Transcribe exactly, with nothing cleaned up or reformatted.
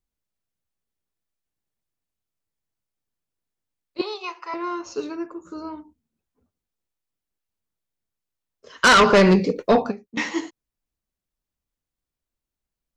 Ih, caraças, grande confusão. Ah, ok, muito tipo, ok.